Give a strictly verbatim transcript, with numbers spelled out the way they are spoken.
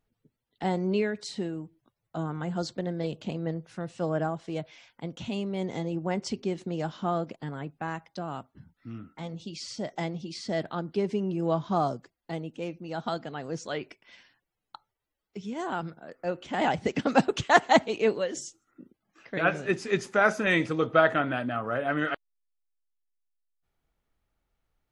and near to uh, my husband and me came in from Philadelphia and came in, and he went to give me a hug, and I backed up. Hmm. And he said, and he said, "I'm giving you a hug." And he gave me a hug, and I was like, "Yeah, I'm okay. I think I'm okay." It was crazy. That's, it's it's fascinating to look back on that now, right? I mean. I-